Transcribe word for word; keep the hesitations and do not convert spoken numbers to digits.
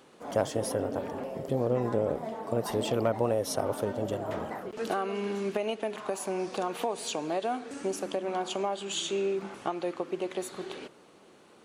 Chiar și în străinătate. În primul rând, condițiile cele mai bune s-au oferit în Germania. Am venit pentru că sunt, am fost șomeră, mi s-a terminat șomajul și am doi copii de crescut.